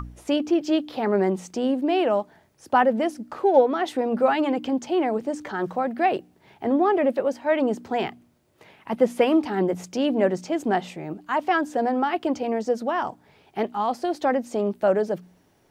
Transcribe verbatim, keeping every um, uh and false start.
C T G cameraman Steve Madel spotted this cool mushroom growing in a container with his Concord grape and wondered if it was hurting his plant. At the same time that Steve noticed his mushroom, I found some in my containers as well, and also started seeing photos of